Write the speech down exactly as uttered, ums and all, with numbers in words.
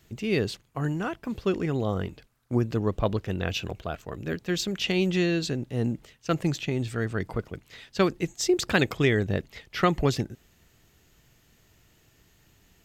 ideas are not completely aligned with the Republican national platform. There, there's some changes, and, and some things change very, very quickly. So it seems kind of clear that Trump wasn't